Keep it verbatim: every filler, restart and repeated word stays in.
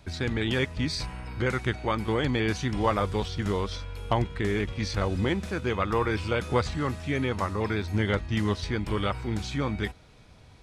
es m y x, ver que cuando m es igual a dos y dos, aunque x aumente de valores, la ecuación tiene valores negativos, siendo la función de